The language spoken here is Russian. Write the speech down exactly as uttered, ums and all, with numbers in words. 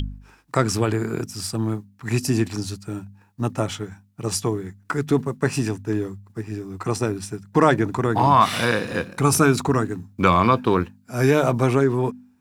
Как звали эту самую похитительницу-то Наташи Ростовой? Кто похитил-то ее? Похитил ее? Красавец. Курагин, Курагин. А, э, э, Красавец Курагин. Да, Анатоль. А я обожаю его